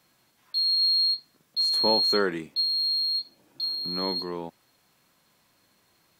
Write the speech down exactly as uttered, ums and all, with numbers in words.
It's twelve thirty. No gruel.